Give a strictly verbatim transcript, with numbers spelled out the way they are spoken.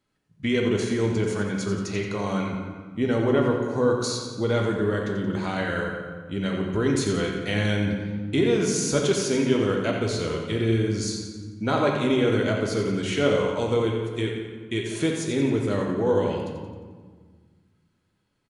be able to feel different and sort of take on, you know, whatever quirks, whatever director we would hire, you know, would bring to it. And it is such a singular episode. It is not like any other episode in the show, although it, it, it fits in with our world.